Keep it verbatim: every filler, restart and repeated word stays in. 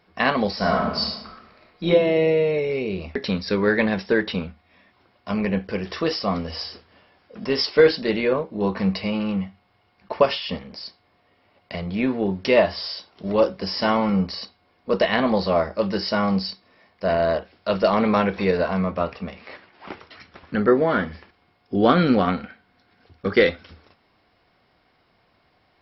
Animal sounds. Yay! thirteen, so we're gonna have thirteen. I'm gonna put a twist on this. This first video will contain questions, and you will guess what the sounds, what the animals are of the sounds that, of the onomatopoeia that I'm about to make. Number one, wang wang. Okay.